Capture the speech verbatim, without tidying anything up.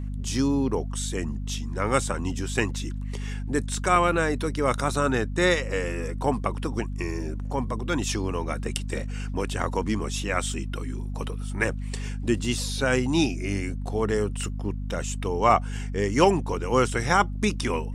じゅうろくセンチ、長さにじゅっセンチで、使わない時は重ねて、えー、コンパクト、えー、コンパクトに収納ができて持ち運びもしやすいということですね。で、実際に、えー、これを作った人は、えー、よんこでおよそひゃっぴきを